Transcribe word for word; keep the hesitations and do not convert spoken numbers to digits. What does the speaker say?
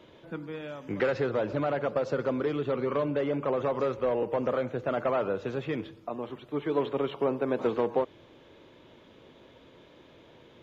Gràcies, Valls. Anem ara cap a Cercambril. Jordi Rom, dèiem que les obres del pont de Renfe estan acabades. És així? Amb la substitució dels darrers quaranta metres del pont